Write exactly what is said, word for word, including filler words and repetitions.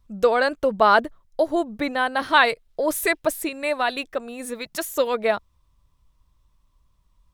ਦੌੜਨ ਤੋਂ ਬਾਅਦ ਉਹ ਬਿਨਾਂ ਨਹਾਏ ਉਸੇ ਪਸੀਨੇ ਵਾਲੀ ਕਮੀਜ਼ ਵਿੱਚ ਸੌਂ ਗਿਆ।